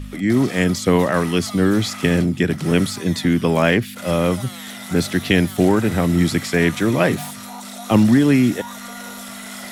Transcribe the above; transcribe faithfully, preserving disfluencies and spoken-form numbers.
you, and so our listeners can get a glimpse into the life of Mister Ken Ford and how music saved your life. I'm really